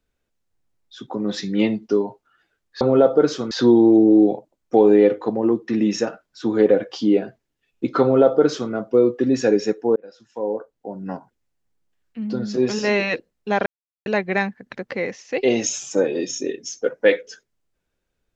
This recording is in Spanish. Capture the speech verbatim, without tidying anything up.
su conocimiento, cómo la persona, su poder, cómo lo utiliza, su jerarquía, y cómo la persona puede utilizar ese poder a su favor o no. Entonces, Le- la regla de la granja, creo que es, ¿sí? esa es, es perfecto.